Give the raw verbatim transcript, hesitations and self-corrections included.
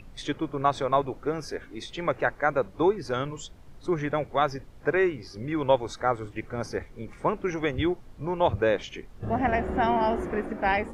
Instituto Nacional do Câncer estima que a cada dois anos surgirão quase três mil novos casos de câncer infanto-juvenil no Nordeste. Com relação aos principais